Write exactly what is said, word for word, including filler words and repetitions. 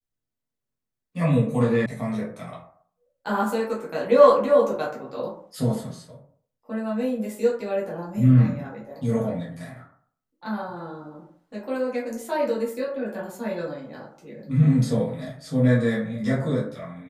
いや、もうこれでって感じやったら。ああ、そういうことか。量、量とかってこと？そうそうそこれがメインですよって言われたら、メう。インなんや、うん。みたいな。喜んでみたいな。ああ。で、これが逆にサイドですよって言われたらサイドなんやっていう。うん、そうね。それで、もう逆やったらもう